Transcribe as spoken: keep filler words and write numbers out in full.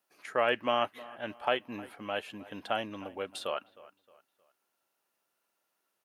trademark and patent information contained on the website.